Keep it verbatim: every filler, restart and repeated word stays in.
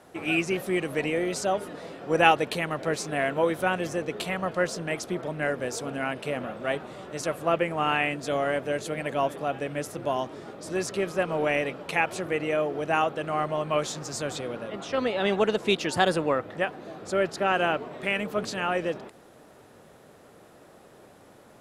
Easy for you to video yourself without the camera person there. And what we found is that the camera person makes people nervous when they're on camera, right? They start flubbing lines, or if they're swinging a golf club, they miss the ball. So this gives them a way to capture video without the normal emotions associated with it. And show me, I mean, what are the features? How does it work? Yeah, so it's got a panning functionality that